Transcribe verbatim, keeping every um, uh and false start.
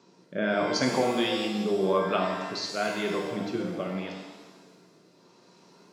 Eh, och sen kom du in då bland annat på Sverige Konjunkturbarometern